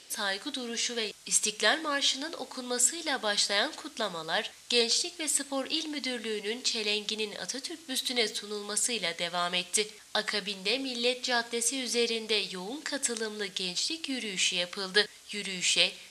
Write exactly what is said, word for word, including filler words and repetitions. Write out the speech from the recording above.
saygı duruşu ve İstiklal Marşı'nın okunmasıyla başlayan kutlamalar, Gençlik ve Spor İl Müdürlüğü'nün çelenginin Atatürk büstüne sunulmasıyla devam etti. Akabinde Millet Caddesi üzerinde yoğun katılımlı gençlik yürüyüşü yapıldı. Yürüyüşe